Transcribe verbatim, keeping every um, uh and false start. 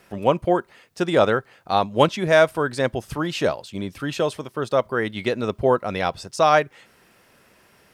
from one port to the other. Um, once you have, for example, three shells, you need three shells for the first upgrade. You get into the port on the opposite side.